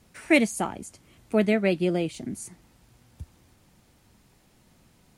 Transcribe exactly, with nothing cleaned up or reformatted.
criticized for their regulations.